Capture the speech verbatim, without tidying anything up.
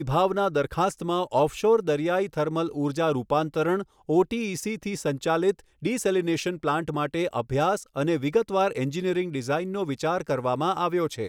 વિભાવના દરખાસ્તમાં ઓફશોર દરિયાઈ થર્મલ ઊર્જા રૂપાંતરણ ઓટીઈસીથી સંચાલિત ડિસેલિનેશન પ્લાન્ટ માટે અભ્યાસ અને વિગતવાર એન્જિનિયરિંગ ડિઝાઇનનો વિચાર કરવામાં આવ્યો છે.